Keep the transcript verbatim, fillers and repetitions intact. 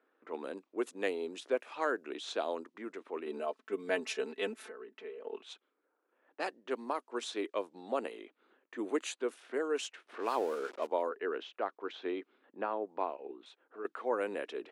gentlemen with names that hardly sound beautiful enough to mention in fairy tales. That democracy of money to which the fairest flower of our aristocracy now bows her coroneted